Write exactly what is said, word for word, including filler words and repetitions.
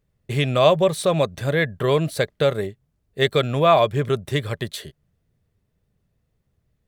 ଏହି ନଅ ବର୍ଷ ମଧ୍ୟରେ ଡ୍ରୋନ୍ ସେକ୍ଟରରେ ଏକ ନୂଆ ଅଭିବୃଦ୍ଧି ଘଟିଛି ।